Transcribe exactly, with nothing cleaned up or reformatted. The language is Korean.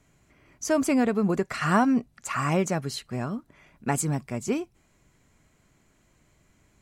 수험생 여러분 모두 감 잘 잡으시고요. 마지막까지